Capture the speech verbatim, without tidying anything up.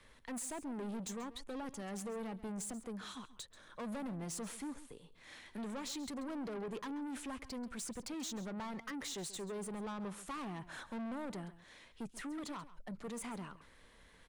and suddenly he dropped the letter as though it had been something hot, or venomous, or filthy, and rushing to the window with the unreflecting precipitation of a man anxious to raise an alarm of fire or murder, he threw it up and put his head out.